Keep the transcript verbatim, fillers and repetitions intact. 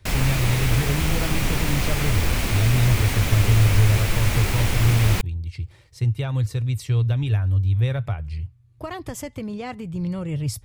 Segnale di leggero miglioramento comincia a vedere, almeno per settanta energia da rapporto C O P duemilaquindici. Sentiamo il servizio da Milano di Vera Paggi. quarantasette miliardi di minori risparmi